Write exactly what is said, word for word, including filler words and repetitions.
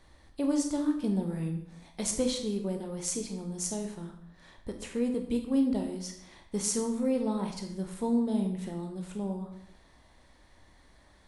It was dark in the room, especially where they were sitting on the sofa, but through the big windows the silvery light of the full moon fell on the floor.